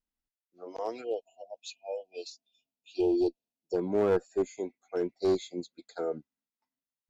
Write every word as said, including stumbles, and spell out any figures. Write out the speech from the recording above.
The longer a crop's harvest period, the more efficient plantations become.